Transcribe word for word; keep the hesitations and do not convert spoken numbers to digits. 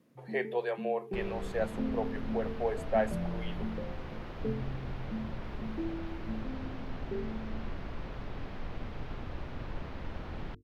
objeto de amor que no sea su propio cuerpo está excluido.